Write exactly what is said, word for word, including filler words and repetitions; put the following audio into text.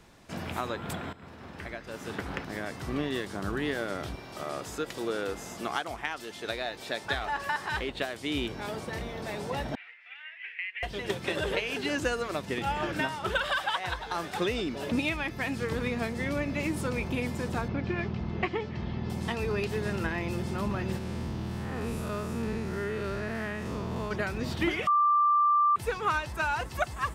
I was like, I got tested. I got chlamydia, gonorrhea, uh, syphilis. No, I don't have this shit. I got it checked out. H I V. I was sitting here like, what the that shit is contagious? No, I'm kidding. Oh no. And I'm clean. Me and my friends were really hungry one day, so we came to a taco truck. And we waited in line with no money. Down the street. Some hot sauce.